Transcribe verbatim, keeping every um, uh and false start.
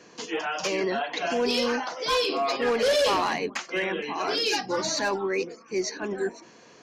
In twenty twenty-five, Grandpa will celebrate his hundredth